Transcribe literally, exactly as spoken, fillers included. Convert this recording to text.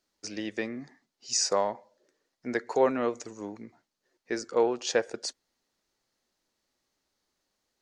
leaving, he saw, in the corner of the room, his old shepherd's